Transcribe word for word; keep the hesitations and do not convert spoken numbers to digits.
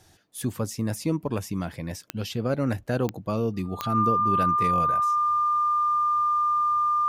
Su fascinación por las imágenes lo llevaron a estar ocupado dibujando durante horas.